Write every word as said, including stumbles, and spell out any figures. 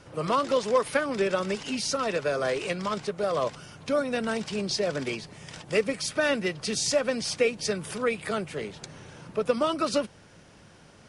The Mongols were founded on the east side of L A in Montebello during the nineteen seventies. They've expanded to seven states and three countries. But the Mongols have